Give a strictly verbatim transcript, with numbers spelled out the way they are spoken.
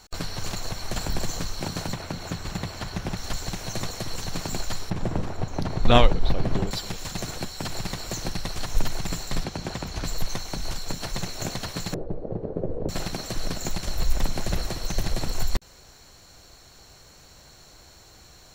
Now it looks like you're doing something.